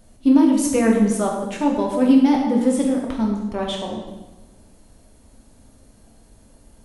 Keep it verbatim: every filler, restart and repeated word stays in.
He might have spared himself the trouble, for he met the visitor upon the threshold.